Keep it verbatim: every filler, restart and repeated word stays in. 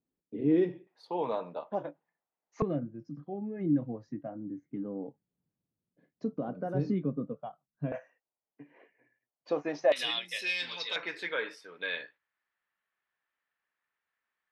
ええ。そうなんだ。はい。そうなんですよ。ちょっと公務員の方してたんですけど、ちょっと新しいこととか、はい。挑戦したいなみたいな気持ちが。全然畑違いですよね。